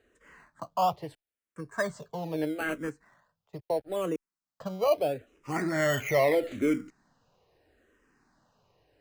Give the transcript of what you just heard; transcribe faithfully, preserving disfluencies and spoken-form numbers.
for artists from Tracey Ullman and Madness to Bob Marley. Can Robbo. Hi there, Charlotte. Good